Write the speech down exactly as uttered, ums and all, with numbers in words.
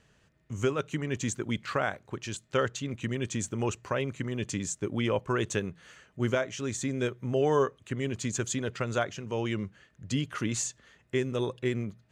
Villa communities that we track, which is thirteen communities, the most prime communities that we operate in, we've actually seen that more communities have seen a transaction volume decrease in the in